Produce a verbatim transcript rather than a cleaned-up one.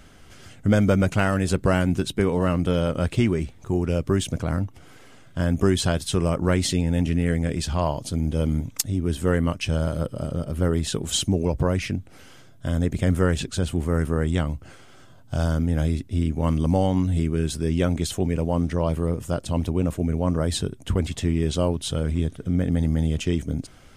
Remember, McLaren is a brand that's built around a, a Kiwi called uh, Bruce McLaren. And Bruce had sort of like racing and engineering at his heart, and um, he was very much a, a, a very sort of small operation, and he became very successful very, very young. Um, you know, he, he won Le Mans. He was the youngest Formula One driver of that time to win a Formula One race at twenty-two years old, so he had many, many, many achievements.